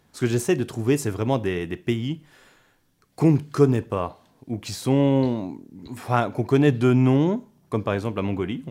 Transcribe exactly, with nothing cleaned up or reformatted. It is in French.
Ce que j'essaie de trouver, c'est vraiment des, des pays qu'on ne connaît pas, ou qui sont, enfin, qu'on connaît de nom, comme par exemple la Mongolie.